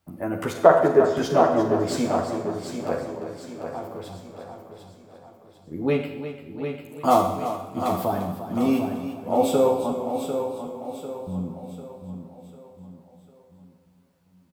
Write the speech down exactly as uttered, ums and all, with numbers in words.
and a perspective that's just not normally seen on every week. week, week, week. Um, you can find me also, also, also, also.